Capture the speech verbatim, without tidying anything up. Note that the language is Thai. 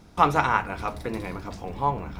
ความสะอาดนะครับเป็นยังไงบ้างครับของห้องนะครับ